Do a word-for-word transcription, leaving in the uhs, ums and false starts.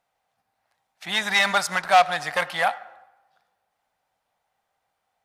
Fees reimbursement का आपने जिक्र किया।